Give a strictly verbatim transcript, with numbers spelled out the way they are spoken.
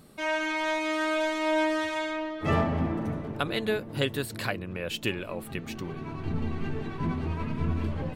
Am Ende hält es keinen mehr still auf dem Stuhl.